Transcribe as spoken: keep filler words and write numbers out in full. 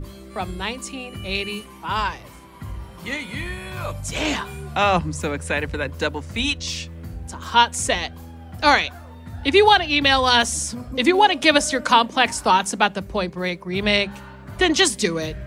from nineteen eighty-five. Yeah, yeah! Damn! Oh, I'm so excited for that double feature. It's a hot set. All right. If you want to email us, if you want to give us your complex thoughts about the Point Break remake, then just do it.